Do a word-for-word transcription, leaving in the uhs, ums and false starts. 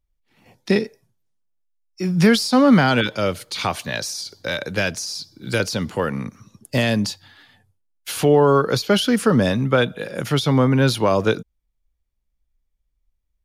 The, there's some amount of, of toughness uh, that's that's important, and for especially for men, but for some women as well, that